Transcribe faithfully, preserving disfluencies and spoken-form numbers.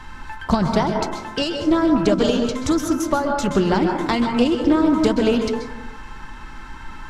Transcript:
Contact eight nine eight eight two six five nine nine and eight nine eight eight